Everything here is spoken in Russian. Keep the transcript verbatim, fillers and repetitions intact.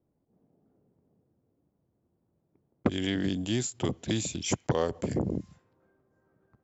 переведи сто тысяч папе